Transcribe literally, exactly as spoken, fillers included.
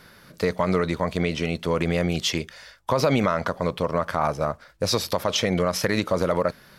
Te, quando lo dico anche ai miei genitori, ai miei amici, cosa mi manca quando torno a casa? Adesso sto facendo una serie di cose lavorative